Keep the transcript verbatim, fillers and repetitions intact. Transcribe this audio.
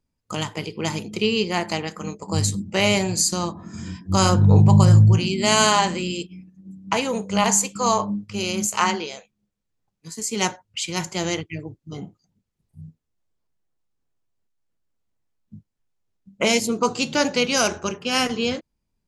con las películas de intriga, tal vez con un poco de suspenso, con un poco de oscuridad. Y hay un clásico que es Alien. No sé si la llegaste a ver en algún momento. Es un poquito anterior, porque Alien